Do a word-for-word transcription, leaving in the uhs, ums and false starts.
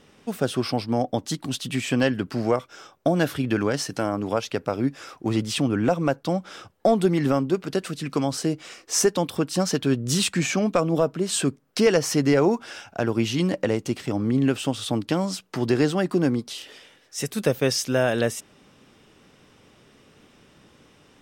Face au changement anticonstitutionnel de pouvoir en Afrique de l'Ouest. C'est un ouvrage qui est apparu aux éditions de l'Harmattan en deux mille vingt-deux. Peut-être faut-il commencer cet entretien, cette discussion par nous rappeler ce qu'est la C E D E A O. À l'origine, elle a été créée en mille neuf cent soixante-quinze pour des raisons économiques. C'est tout à fait cela. La